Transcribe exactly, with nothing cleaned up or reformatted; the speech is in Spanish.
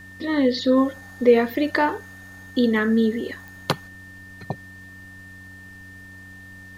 Se encuentra en el sur de África y Namibia.